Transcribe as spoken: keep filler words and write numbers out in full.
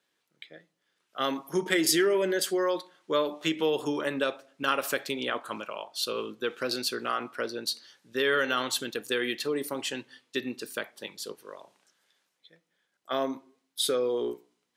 Okay. Um, who pays zero in this world? Well, people who end up not affecting the outcome at all. So their presence or non-presence, their announcement of their utility function didn't affect things overall. Okay. Um, so